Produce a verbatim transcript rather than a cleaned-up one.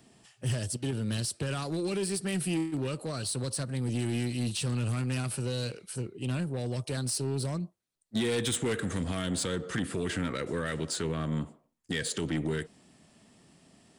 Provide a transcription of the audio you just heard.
Yeah, it's a bit of a mess. But uh, what does this mean for you work-wise? So what's happening with you? Are you, are you chilling at home now for the, for, you know, while lockdown still is on? Yeah, just working from home. So pretty fortunate that we're able to, um, yeah, still be working